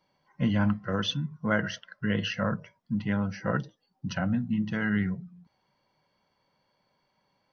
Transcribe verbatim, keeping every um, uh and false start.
A young person wears gray shirt and yellow shorts jumping into a river.